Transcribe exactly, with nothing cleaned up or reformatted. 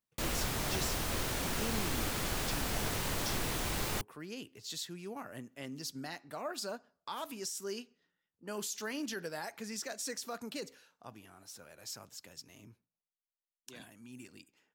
It's just in you to create. It's just who you are. And and this Matt Garza, obviously no stranger to that because he's got six fucking kids. I'll be honest though, Ed, I saw this guy's name. Yeah. And I immediately